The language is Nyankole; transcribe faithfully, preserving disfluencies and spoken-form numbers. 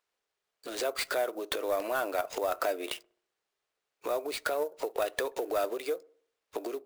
noza kuhika aha ruguuto rwa mwanga owa kabiri, waguhikaho okwate ogwa buryo